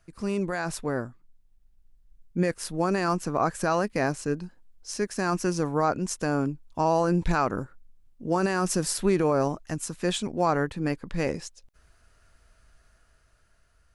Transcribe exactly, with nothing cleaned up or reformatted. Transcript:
to clean brassware. Mix one ounce of oxalic acid, six ounces of rotten stone, all in powder, one ounce of sweet oil, and sufficient water to make a paste.